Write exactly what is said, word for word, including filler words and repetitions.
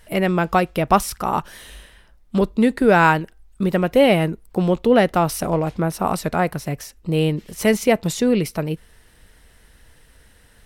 enemmän kaikkea paskaa. Mutta nykyään, mitä mä teen, kun mulla tulee taas se olo, että mä en saa asioita aikaiseksi, niin sen sijaan, että mä syyllistän